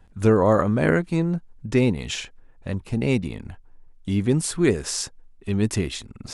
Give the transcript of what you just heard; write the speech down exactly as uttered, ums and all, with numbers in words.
There are American, Danish, and Canadian, even Swiss imitations.